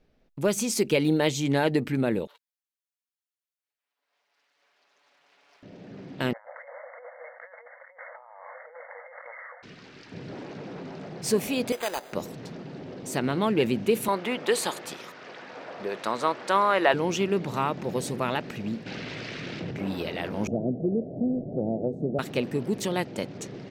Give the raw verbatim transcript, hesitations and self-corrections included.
Voici ce qu'elle imagina de plus malheureux. Un... Sophie était à la porte. Sa maman lui avait défendu de sortir. De temps en temps, elle allongeait le bras pour recevoir la pluie. Puis elle allongeait un peu le cou pour en recevoir quelques gouttes sur la tête.